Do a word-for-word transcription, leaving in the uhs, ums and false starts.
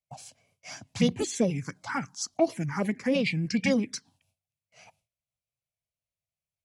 People say that cats often have occasion to do it.